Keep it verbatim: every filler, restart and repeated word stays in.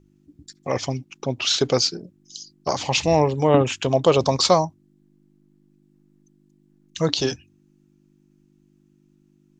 À la fin, quand tout s'est passé. Bah, franchement, moi, je te mens pas, j'attends que ça. Hein. Ok.